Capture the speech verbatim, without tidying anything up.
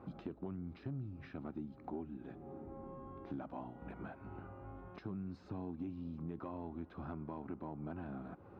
که غنچه می شود ای گل لبان من. چون سایه‌ای نگاه تو همواره با من است،